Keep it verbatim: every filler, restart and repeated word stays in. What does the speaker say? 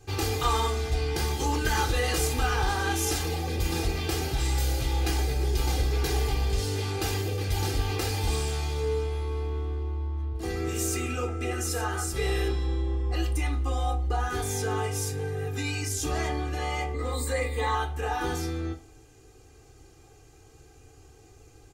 Piensas bien, el tiempo pasa y se disuelve, nos deja atrás.